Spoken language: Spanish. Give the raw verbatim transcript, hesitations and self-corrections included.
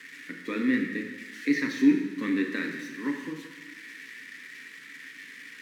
Actualmente es azul con detalles rojos